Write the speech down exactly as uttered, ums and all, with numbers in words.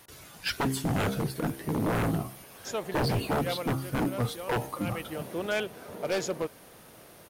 Spitzenreiter ist ein Theologe, der sich jüngst nach Fernost aufgemacht hat.